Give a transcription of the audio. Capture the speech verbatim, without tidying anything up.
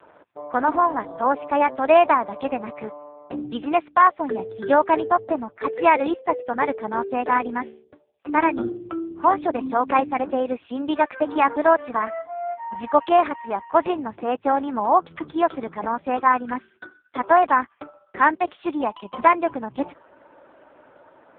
この本は投資家やトレーダーだけでなく、ビジネスパーソンや起業家にとっても価値ある一冊となる可能性があります。さらに、本書で紹介されている心理学的アプローチは、自己啓発や個人の成長にも大きく寄与する可能性があります。例えば、完璧主義や決断力の欠